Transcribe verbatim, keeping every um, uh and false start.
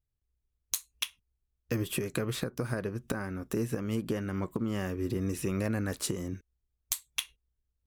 Ebicweka bishatu ahari bitaano teza mia igana makumi abiri nizingana na kyenda.